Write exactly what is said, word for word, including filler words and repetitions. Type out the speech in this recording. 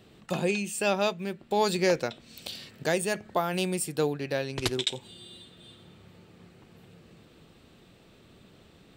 भाई साहब मैं पहुंच गया था गाइस यार, पानी में सीधा उड़ी डालेंगे इधर को।